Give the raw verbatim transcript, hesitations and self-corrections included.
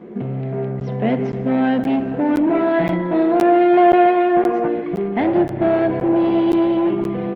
spreads far before my eyes and above me.